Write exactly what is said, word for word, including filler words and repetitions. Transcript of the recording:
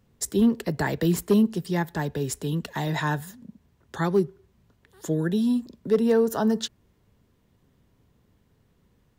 stink, a dye-based stink. If you have dye-based stink, I have probably forty videos on the channel.